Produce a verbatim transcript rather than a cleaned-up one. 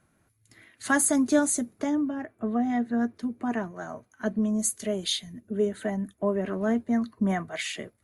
Fast until September, there were two parallel administrations with an overlapping membership.